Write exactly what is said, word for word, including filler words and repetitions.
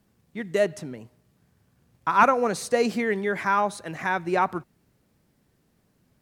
You're dead to me. I don't want to stay here in your house and have the opportunity